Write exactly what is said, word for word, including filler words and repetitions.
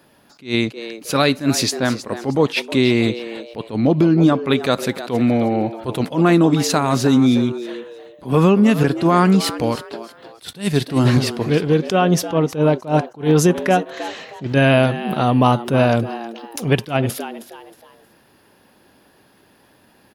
celý ten systém pro pobočky, potom mobilní aplikace k tomu, potom onlineový sázení. Pobavil mě virtuální sport. Co to je virtuální sport? Virtuální sport je taková kuriozitka, kde máte virtuální